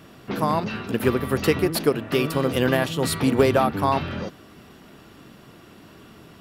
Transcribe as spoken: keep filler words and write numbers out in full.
And if you're looking for tickets, go to Daytona International Speedway dot com.